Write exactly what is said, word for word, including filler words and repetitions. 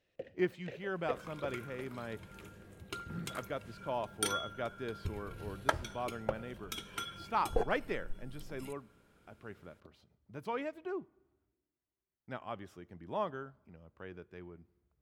If you hear about somebody, hey, my, I've got this cough, or I've got this, or or this is bothering my neighbor, stop right there and just say, Lord, I pray for that person. That's all you have to do. Now, obviously, it can be longer. You know, I pray that they would